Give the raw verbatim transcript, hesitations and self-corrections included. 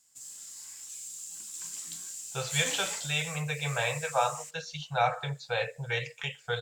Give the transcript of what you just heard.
Das Wirtschaftsleben in der Gemeinde wandelte sich nach dem Zweiten Weltkrieg völlig.